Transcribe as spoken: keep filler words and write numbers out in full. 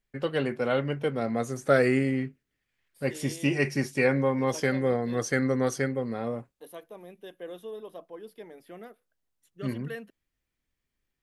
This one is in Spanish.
Siento que literalmente nada más está ahí existi- Sí, existiendo, no haciendo, no exactamente, haciendo, no haciendo nada. exactamente, pero eso de los apoyos que mencionas, yo Ujú. simplemente